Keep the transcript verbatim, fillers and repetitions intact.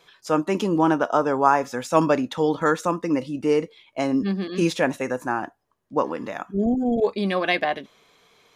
So I'm thinking one of the other wives or somebody told her something that he did, and mm-hmm. he's trying to say that's not what went down. Ooh, you know what I bet it